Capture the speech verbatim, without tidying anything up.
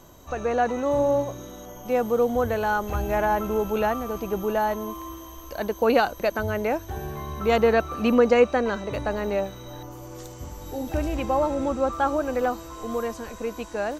Bella dulu dia berumur dalam anggaran dua bulan atau tiga bulan, ada koyak dekat tangan dia. Dia ada lima jahitan lah dekat tangan dia. Ungka ni di bawah umur dua tahun adalah umur yang sangat kritikal.